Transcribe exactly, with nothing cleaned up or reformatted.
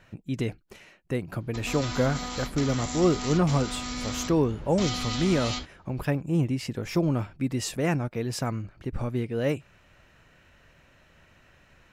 i det. Den kombination gør, at jeg føler mig både underholdt, forstået og informeret omkring en af de situationer, vi desværre nok alle sammen bliver påvirket af.